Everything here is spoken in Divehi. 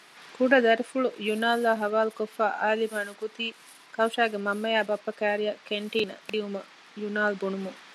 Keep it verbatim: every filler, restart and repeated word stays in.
ކުޑަ ދަރިފުޅު ޔުނާލްއާ ހަވާލުކޮށްފައި އާލިމާ ނުކުތީ ކައުޝާގެ މަންމަޔާ ބައްޕަ ކައިރިއަށް ކެންޓީނަށް ދިޔުމަށް ޔުނާލް ބުނުމުން